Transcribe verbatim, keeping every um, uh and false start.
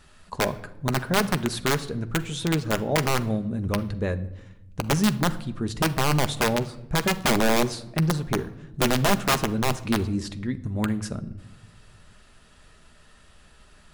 Clock. When the crowds have dispersed and the purchasers have all gone home and gone to bed, the busy booth-keepers take down their stalls, pack up their wares, and disappear, leaving no trace of the night's gaieties to greet the morning sun.